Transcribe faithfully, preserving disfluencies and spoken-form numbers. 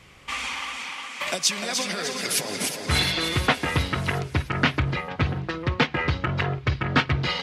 that you never heard before.